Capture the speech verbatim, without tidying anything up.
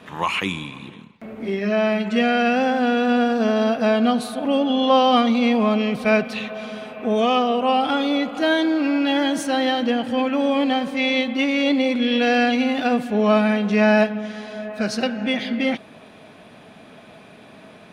رحيم. إذا جاء نصر الله والفتح ورأيت الناس يدخلون في دين الله أفواجا فسبح بحمده